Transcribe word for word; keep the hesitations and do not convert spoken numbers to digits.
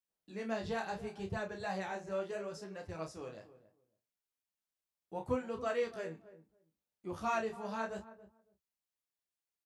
لما جاء في كتاب الله عز وجل وسنة رسوله، وكل طريق يخالف هذا